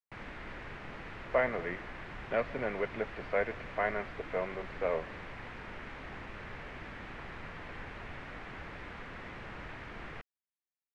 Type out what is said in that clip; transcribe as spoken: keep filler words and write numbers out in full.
Finally, Nelson and Whitliff decided to finance the film themselves.